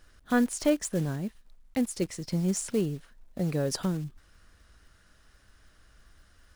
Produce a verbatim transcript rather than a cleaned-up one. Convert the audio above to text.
Hans takes the knife and sticks it in his sleeve and goes home.